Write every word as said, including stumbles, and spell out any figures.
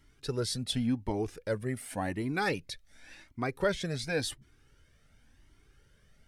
to listen to you both every Friday night. My question is this.